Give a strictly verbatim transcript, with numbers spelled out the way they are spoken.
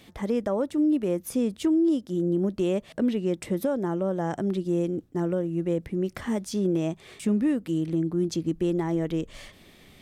다리 더 중립에 치 중립이 니무데 음리게 최저 나로라 음리게 나로 유배 비미카지네 중부기 링구인지기 베나요리